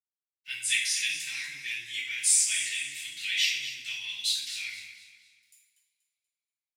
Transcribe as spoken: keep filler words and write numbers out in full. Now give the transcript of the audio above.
An sechs Renntagen werden jeweils zwei Rennen von drei Stunden Dauer ausgetragen.